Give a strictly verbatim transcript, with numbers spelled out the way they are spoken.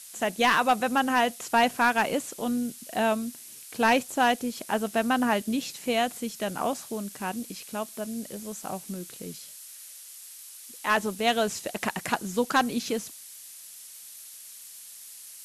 Ja, aber wenn man halt zwei Fahrer ist und ähm, gleichzeitig, also wenn man halt nicht fährt, sich dann ausruhen kann, ich glaube, dann ist es auch möglich. Also wäre es, so kann ich es